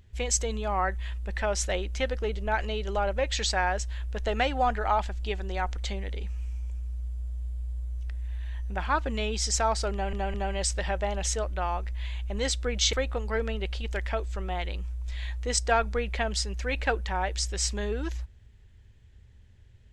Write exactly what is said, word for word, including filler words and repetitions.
fenced-in yard because they typically do not need a lot of exercise, but they may wander off if given the opportunity. The Havanese is also known, known, known as the Havana Silk Dog, and this breed should frequent grooming to keep their coat from matting. This dog breed comes in three coat types: the smooth,